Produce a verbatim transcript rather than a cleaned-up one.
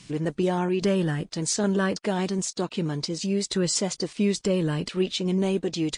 in the B R E daylight and sunlight guidance document is used to assess diffuse daylight reaching a neighbor due to